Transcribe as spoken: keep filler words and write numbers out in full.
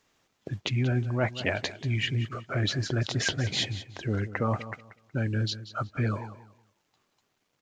The Dewan Rakyat usually proposes legislation through a draft known as a bill.